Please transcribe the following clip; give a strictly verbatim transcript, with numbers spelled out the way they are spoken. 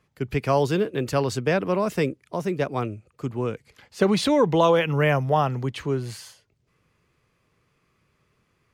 could pick holes in it and tell us about it. But I think I think that one could work. So we saw a blowout in round one, which was